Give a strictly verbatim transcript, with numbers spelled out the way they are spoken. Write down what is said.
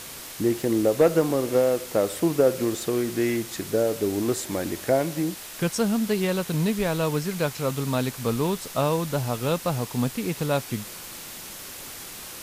لیکن له بده مرغه تاثر دا جوړ شوی دی چې دا د ولس مالکان دي. که څه هم د ایالت نوي اعلی وزیر ډاکټر عبدالمالک بلوچ او د هغه په حکومتي ائتلاف کې